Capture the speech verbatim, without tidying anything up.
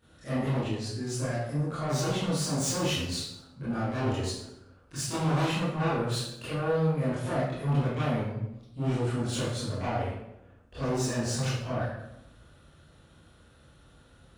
and images is that in the causation of sensations, but not images, the stimulation of nerves carrying an effect into the brain, usually from the surface of the body, plays an essential part.